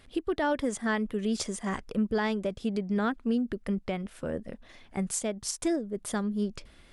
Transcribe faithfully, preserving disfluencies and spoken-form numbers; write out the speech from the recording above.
He put out his hand to reach his hat, implying that he did not mean to contend further, and said, still with some heat,